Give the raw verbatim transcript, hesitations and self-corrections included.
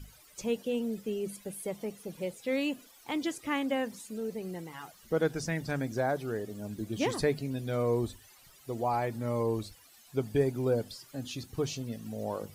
taking the specifics of history and just kind of smoothing them out. But at the same time exaggerating them, because yeah. she's taking the nose, the wide nose, the big lips, and she's pushing it more.